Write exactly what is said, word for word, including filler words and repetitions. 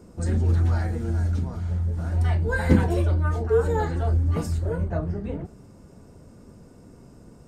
Chị bộ thằng này đi bên này đúng rồi. Đấy.